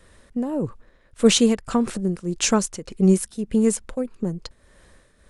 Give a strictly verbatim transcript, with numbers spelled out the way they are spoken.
No, for she had confidently trusted in his keeping his appointment.